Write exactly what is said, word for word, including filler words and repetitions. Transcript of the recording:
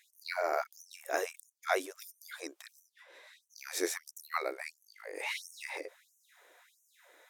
a, a- a ayudar a la gente. A veces se me traba la lengua. eh.